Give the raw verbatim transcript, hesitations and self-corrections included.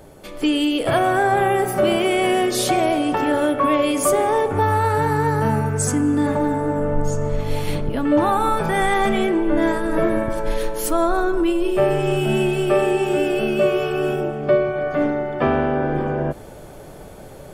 The earth will shake, your grace abounds in us. You're more than enough for me.